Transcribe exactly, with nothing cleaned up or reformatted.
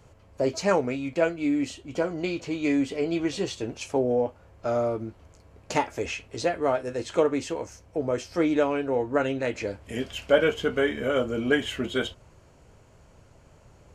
they tell me you don't use, you don't need to use any resistance for um, catfish. Is that right? That it's got to be sort of almost free line or running ledger? It's better to be uh, the least resistant.